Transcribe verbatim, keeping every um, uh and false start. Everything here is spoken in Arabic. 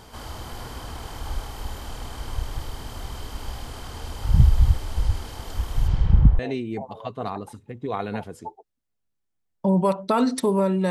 بالتالي يبقى خطر على صحتي وعلى نفسي. وبطلت ولا